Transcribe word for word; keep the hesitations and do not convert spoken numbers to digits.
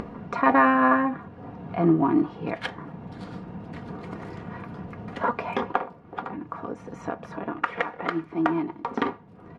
Ta-da! And one here. Okay, I'm going to close this up so I don't drop anything in it.